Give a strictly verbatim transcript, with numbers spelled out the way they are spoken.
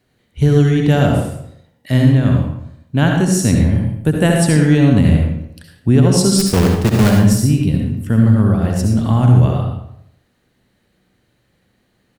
Hilary Duff. And no, not the singer, but that's her real name. We also spoke to Glennis Zegan from Horizon Ottawa.